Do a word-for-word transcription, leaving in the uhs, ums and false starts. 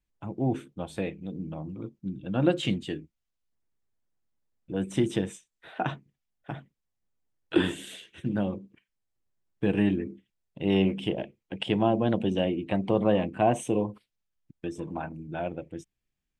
Ah, uf, no sé, no, no, no, no los chinches, los chiches. No, terrible. Eh, ¿qué, qué más? Bueno, pues ahí cantó Ryan Castro, pues hermano, la verdad, pues.